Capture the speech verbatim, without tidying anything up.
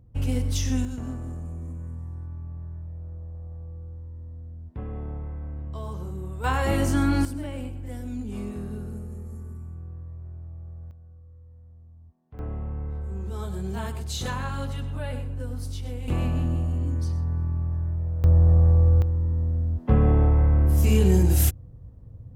It true. All horizons make them new. Running like a child, you break those chains. Feeling the